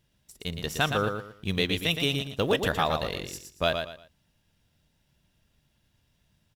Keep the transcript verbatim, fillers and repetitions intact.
In December, you may be thinking the winter holidays, but